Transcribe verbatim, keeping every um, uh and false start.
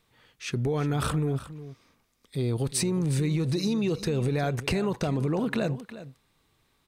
שבו אנחנו רוצים ויודעים יותר ולעדכן אותם, אבל לא רק לעדכן.